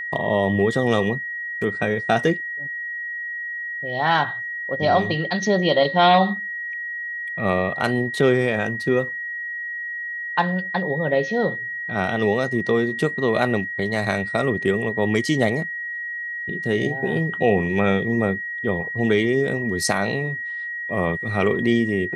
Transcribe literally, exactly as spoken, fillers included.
họ múa trong lồng á, tôi khá, khá thích. Thế à? Ủa thế ông Ừ. tính ăn trưa gì ở đấy không? Ờ, ăn chơi hay là ăn trưa? Ăn ăn uống ở đấy chứ? À, ăn uống á, thì tôi trước tôi ăn ở một cái nhà hàng khá nổi tiếng, nó có mấy chi nhánh á, thì Thế thấy à? cũng ổn mà, nhưng mà kiểu hôm đấy buổi sáng ở Hà Nội đi thì